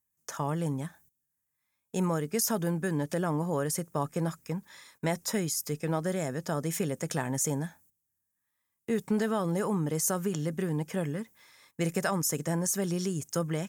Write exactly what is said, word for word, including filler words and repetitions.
Tar linje. I morges hadde hun bundet det lange håret sitt bak i nakken med et tøystykke hun hadde revet av de fillete klærne sine. Uten det vanlige omriss av ville brune krøller, virket ansiktet hennes veldig lite og blekt,